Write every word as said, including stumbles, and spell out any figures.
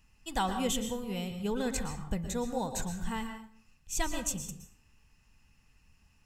樱岛月神公园游乐场本周末重开，下面请。